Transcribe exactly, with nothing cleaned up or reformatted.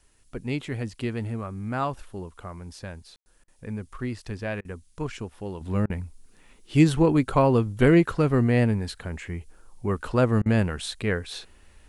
But nature has given him a mouthful of common sense, and the priest has added a bushelful of learning. He is what we call a very clever man in this country, where clever men are scarce.